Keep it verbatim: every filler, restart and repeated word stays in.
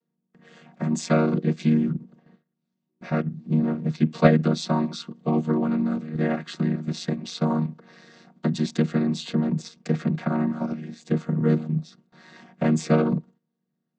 And so if you had, you know, if you played those songs over one another, they actually are the same song, but just different instruments, different counter melodies, different rhythms. And so